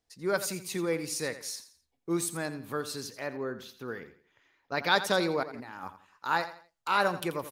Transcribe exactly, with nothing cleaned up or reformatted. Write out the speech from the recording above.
U F C two eighty-six, Usman versus Edwards three. Like, I tell you what now, I, I don't give a